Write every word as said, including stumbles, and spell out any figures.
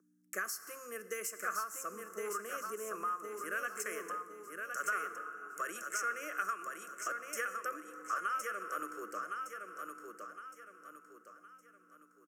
casting निर्देशकः संपूर्णे दिने मां निरलक्षयत् तदा परीक्षणे अहम् अत्यन्तम् अनादरम् अनुभूतवान्